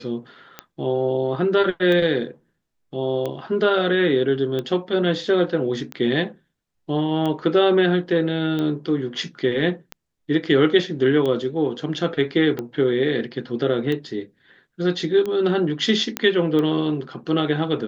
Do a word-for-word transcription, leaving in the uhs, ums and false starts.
그래서 어, 한 달에 어, 한 달에 예를 들면 첫 편을 시작할 때는 오십 개, 어, 그 다음에 할 때는 또 육십 개, 이렇게 열 개씩 늘려가지고 점차 백 개의 목표에 이렇게 도달하게 했지. 그래서 지금은 한 육십, 십 개 정도는 가뿐하게 하거든.